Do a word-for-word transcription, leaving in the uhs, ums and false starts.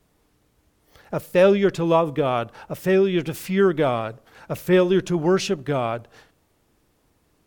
A failure to love God, a failure to fear God, a failure to worship God